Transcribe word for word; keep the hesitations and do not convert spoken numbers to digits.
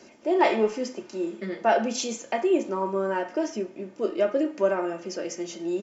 then like it will feel sticky but which is I think is normal lah because you you put you're putting product on your face what essentially